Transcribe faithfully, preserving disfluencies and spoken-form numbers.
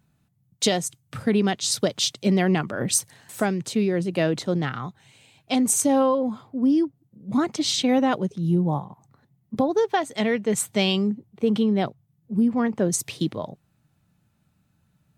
just pretty much switched in their numbers from two years ago till now. And so we want to share that with you all. Both of us entered this thing thinking that we weren't those people.